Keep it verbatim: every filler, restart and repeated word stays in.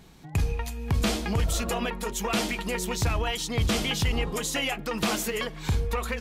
Mój przydomek to Człapik, nie słyszałeś? Nie dziwię się, nie błyszę jak Don Wasyl. Trochę